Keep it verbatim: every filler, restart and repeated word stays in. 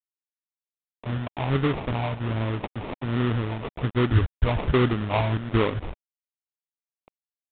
On either side lies the Center Hill, covered with dusted and mountain dust.